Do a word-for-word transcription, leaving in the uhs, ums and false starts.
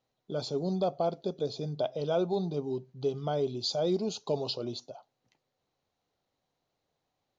La segunda parte presenta el álbum debut de Miley Cyrus como solista.